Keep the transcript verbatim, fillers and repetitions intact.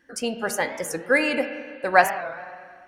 thirteen percent disagreed. The rest